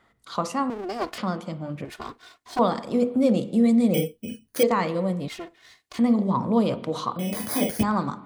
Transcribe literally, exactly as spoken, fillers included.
好像没有看到天空之窗。后来因为那里因为那里最大的一个问题是它那个网络也不好，因为它太偏了嘛。